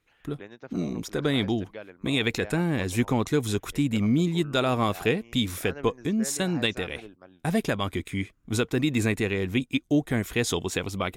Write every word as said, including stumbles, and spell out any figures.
Hmm, c'était bien beau. Mais avec le temps, à ce compte-là vous a coûté des milliers de dollars en frais, puis vous ne faites pas une scène d'intérêt. Avec la banque Q, vous obtenez des intérêts élevés et aucun frais sur vos services bancaires.